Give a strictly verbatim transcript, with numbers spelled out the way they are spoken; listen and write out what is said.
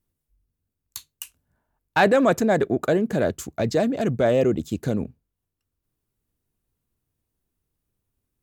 Adama tana da ƙoƙarin karatu a Jami'ar Bayero da ke Kano.